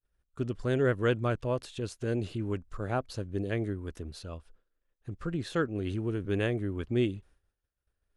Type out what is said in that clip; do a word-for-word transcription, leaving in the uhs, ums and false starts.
Could the planner have read my thoughts just then, he would perhaps have been angry with himself, and pretty certainly he would have been angry with me.